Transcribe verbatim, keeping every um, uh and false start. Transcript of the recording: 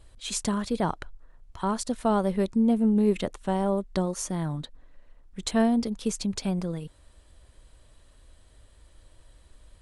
She started up, past her father who had never moved at the veiled, dull sound, returned and kissed him tenderly.